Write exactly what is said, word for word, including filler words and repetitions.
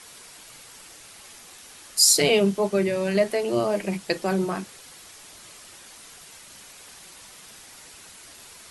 Sí, un poco. Yo le tengo el respeto al mar.